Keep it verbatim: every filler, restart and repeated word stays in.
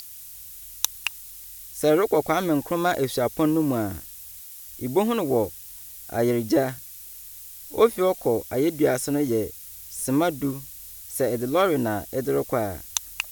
Sɛ rokɔ Kwame Nkrumah esuapɔn no mu a, ibohu no wɔ Ayeragya. Ofi hɔ kɔ Ayeduase no yɛ sema du. Sɛ ɛde lɔre na ɛde rokɔ a,